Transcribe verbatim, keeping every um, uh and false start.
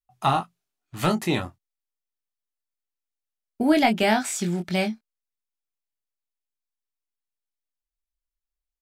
à vingt et un. Où est la gare, s'il vous plaît?